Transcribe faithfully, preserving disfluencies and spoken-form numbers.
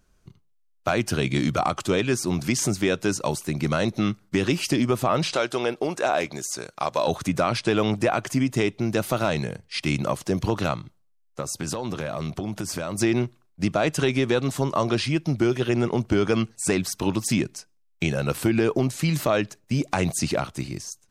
Beiträge über Aktuelles und Wissenswertes aus den Gemeinden, Berichte über Veranstaltungen und Ereignisse, aber auch die Darstellung der Aktivitäten der Vereine stehen auf dem Programm. Das Besondere an Buntes Fernsehen: Die Beiträge werden von engagierten Bürgerinnen und Bürgern selbst produziert, in einer Fülle und Vielfalt, die einzigartig ist.